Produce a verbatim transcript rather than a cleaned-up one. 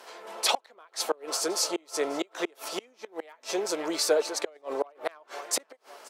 Tokamaks, for instance, used in nuclear fusion reactions and research that's going on right now, typically